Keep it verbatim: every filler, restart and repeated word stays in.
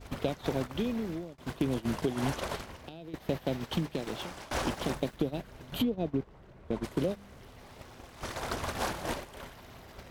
Tard sera de nouveau impliqué dans une polémique avec sa femme Kim Kardashian et qui impactera durablement avec cela